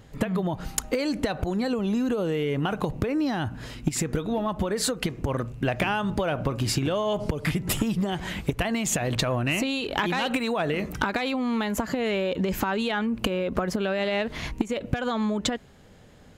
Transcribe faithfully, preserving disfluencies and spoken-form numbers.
Está como, él te apuñala un libro de Marcos Peña y se preocupa más por eso que por la Cámpora, por Kicillof, por Cristina. Está en esa el chabón, ¿eh? Sí, acá y Macri igual, ¿eh? Acá hay un mensaje de, de Fabián, que por eso lo voy a leer. Dice, perdón, muchachos.